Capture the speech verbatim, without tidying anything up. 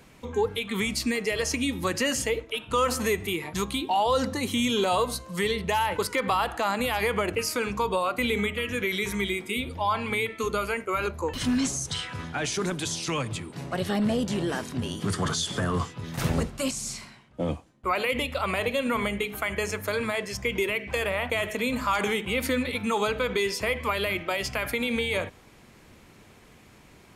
को एक विच ने जेलसी की वजह से एक कर्स देती है जो कि all the he loves will die. उसके बाद कहानी आगे बढ़ती। इस फिल्म को बहुत ही लिमिटेड रिलीज मिली थी on May two thousand twelve को। I should have destroyed you. What if I made you love me? With what a spell? With this. Oh. Twilight एक अमेरिकन रोमांटिक फैंटेसी फिल्म है जिसके director है Catherine Hardwicke. ये film एक novel पे based है Twilight bye Stephanie mayor.